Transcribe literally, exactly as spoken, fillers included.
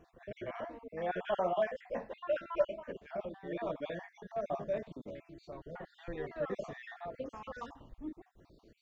Yeah, all right. That was good, man. Good job. Thank you. Thank you so much. Really appreciate it.